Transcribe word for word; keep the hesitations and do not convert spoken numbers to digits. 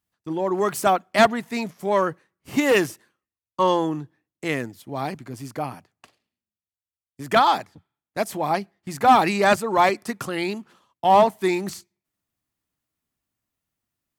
The Lord works out everything for his own ends. Why? Because he's God. He's God. That's why. He's God. He has a right to claim all things